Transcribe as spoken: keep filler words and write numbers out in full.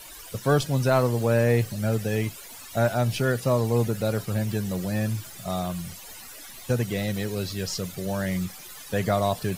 the first one's out of the way. I know they, I, I'm sure it felt a little bit better for him getting the win. Um, to the game, it was just so boring. They got off to a